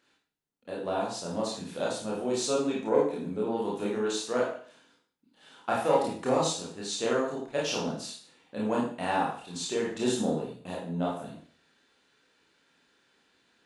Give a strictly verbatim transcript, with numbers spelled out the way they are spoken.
At last, I must confess, my voice suddenly broke in the middle of a vigorous threat. I felt a gust of hysterical petulance and went aft and stared dismally at nothing.